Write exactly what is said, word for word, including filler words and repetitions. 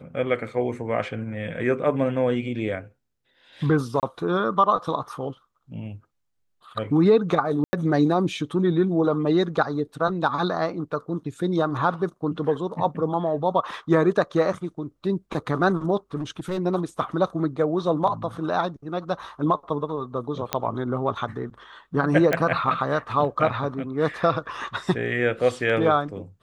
قال لك اخوفه بقى عشان يض- اضمن ان هو يجي لي يعني. بالظبط، آه، براءة الأطفال. امم. حلو. ويرجع الواد ما ينامش طول الليل، ولما يرجع يترن علقه: انت كنت فين يا مهرب؟ كنت بزور قبر ماما وبابا. يا ريتك يا اخي كنت انت كمان مت، مش كفايه ان انا مستحملك ومتجوزه المقطف اللي قاعد هناك ده. المقطف ده ده جوزها طبعا، اللي هو الحداد. يعني هي كارهه حياتها وكارهه دنيتها. بس هي قاسية أوي يعني. أخته.